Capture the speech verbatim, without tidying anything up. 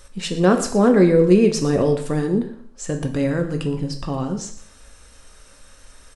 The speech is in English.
"You should not squander your leaves, my old friend," said the bear, licking his paws.